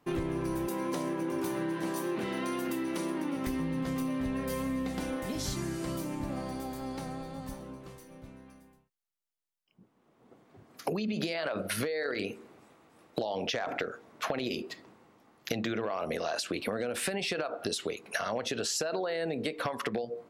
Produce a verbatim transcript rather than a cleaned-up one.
We began a very long chapter, twenty-eight, in Deuteronomy last week, and we're going to finish it up this week. Now, I want you to settle in and get comfortable.